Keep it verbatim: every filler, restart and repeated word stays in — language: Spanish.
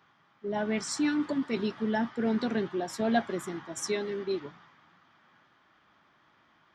La versión con película pronto reemplazó la presentación en vivo.